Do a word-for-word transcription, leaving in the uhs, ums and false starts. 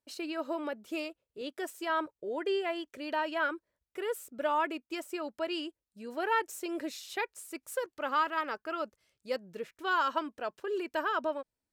द्वयोः मध्ये एकस्याम् ओ.डी.ऐ. क्रीडायां क्रिस् ब्राड् इत्यस्य उपरि युवराज् सिङ्घ् षट् सिक्सर् प्रहारान् अकरोत् यत् दृष्ट्वा अहं प्रफुल्लितः अभवम्।